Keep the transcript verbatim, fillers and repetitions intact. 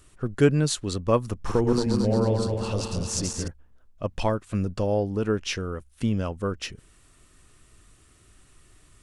Her goodness was above the prosy morals of the husband-seeker, apart from the dull literature of female virtue.